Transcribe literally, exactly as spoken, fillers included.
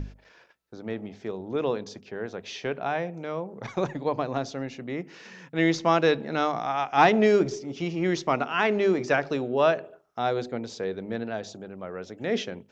because it made me feel a little insecure. It's like, should I know like what my last sermon should be? And he responded, you know, I, I knew, he, he responded, I knew exactly what I was going to say the minute I submitted my resignation.